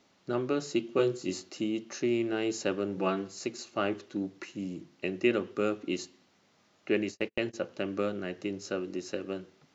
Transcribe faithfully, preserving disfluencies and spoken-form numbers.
Number sequence is T three nine seven one six five two P and date of birth is twenty second September nineteen seventy seven.